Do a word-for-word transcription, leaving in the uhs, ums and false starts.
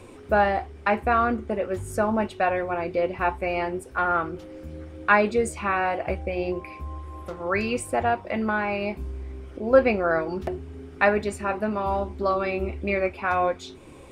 but I found that it was so much better when I did have fans. Um, I just had, I think, three set up in my living room. I would just have them all blowing near the couch.